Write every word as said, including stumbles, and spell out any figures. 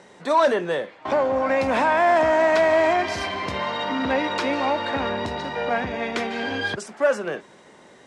doing in there? Holding hands, making all kinds of plans. Mister President.